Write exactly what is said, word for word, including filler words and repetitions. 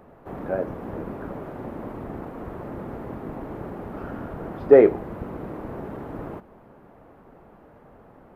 Okay. Stable.